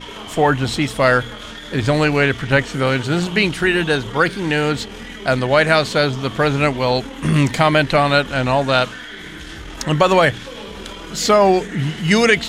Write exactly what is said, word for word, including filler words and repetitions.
forge a ceasefire. It's the only way to protect civilians. This is being treated as breaking news, and the White House says the president will comment on it and all that. And by the way, so you would ex-